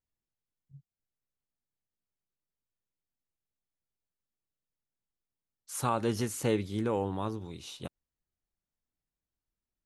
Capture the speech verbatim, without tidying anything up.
Sadece sevgiyle olmaz bu iş.